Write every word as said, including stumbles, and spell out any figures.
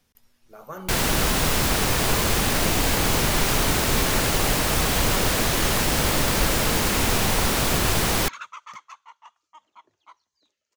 La banda...